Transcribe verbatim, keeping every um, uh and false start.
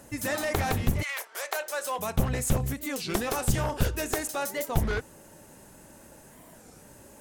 C'est l'égalité. Égal présent, va-t-on laisser aux futures générations des espaces déformés?